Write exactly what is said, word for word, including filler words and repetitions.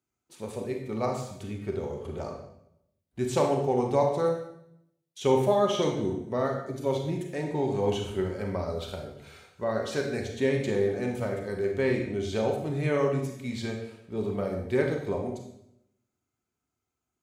waarvan ik de laatste drie cadeau heb gedaan. Dit zal een Call a Doctor. So far so good, maar het was niet enkel roze geur en maneschijn. Waar Z NEXT J J en N vijf R D P mezelf mijn hero lieten kiezen, wilde mijn derde klant